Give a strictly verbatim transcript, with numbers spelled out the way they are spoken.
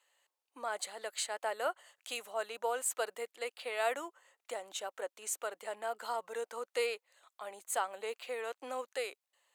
माझ्या लक्षात आलं की व्हॉलीबॉल स्पर्धेतले खेळाडू त्यांच्या प्रतिस्पर्ध्यांना घाबरत होते आणि चांगले खेळत नव्हते.